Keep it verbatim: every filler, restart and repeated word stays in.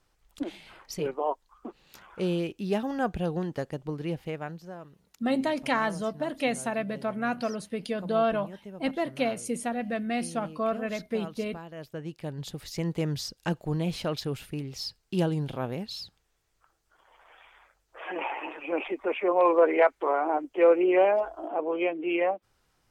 Sí. És bo. E hi ha una pregunta che et voldria fer abans de... Ma in tal caso perché sarebbe tornato allo specchio d'oro e perché si sarebbe messo a correre per i tetti? Els pares dediquen suficient temps a conèixer els seus fills i a l'inrevés? És una situació molt variable. En teoria, avui en dia,